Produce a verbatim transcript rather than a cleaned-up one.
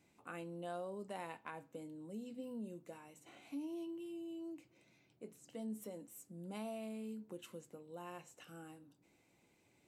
I know that I've been leaving you guys hanging. It's been since May, which was the last time